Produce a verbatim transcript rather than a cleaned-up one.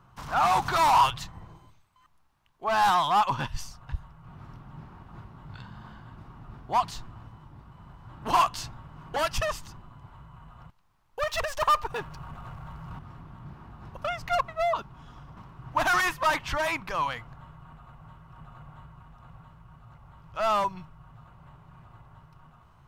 Oh God! Well, that was... What? What? What just... What just happened? What is going on? Where is my train going? Um...